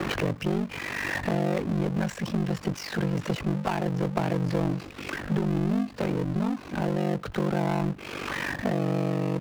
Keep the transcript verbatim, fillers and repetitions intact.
sklepie. Jedna z tych inwestycji, z których jesteśmy bardzo, bardzo dumni, to jedno, ale która